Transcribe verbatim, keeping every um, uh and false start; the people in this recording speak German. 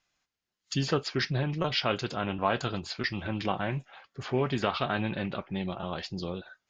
Dieser Zwischenhändler schaltet einen weiteren Zwischenhändler ein, bevor die Sache einen Endabnehmer erreichen soll.